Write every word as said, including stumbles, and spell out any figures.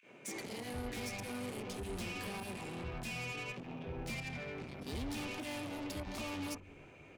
equivocado y me pregunto cómo